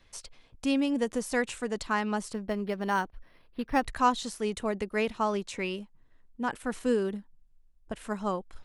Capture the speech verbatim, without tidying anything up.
Deeming that the search for the time must have been given up, he crept cautiously toward the great holly tree, not for food, but for hope.